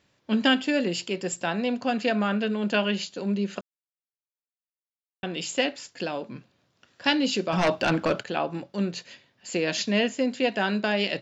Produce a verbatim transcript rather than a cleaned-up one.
Und natürlich geht es dann im Konfirmandenunterricht um die Frage, kann ich selbst glauben? Kann ich überhaupt an Gott glauben? Und sehr schnell sind wir dann bei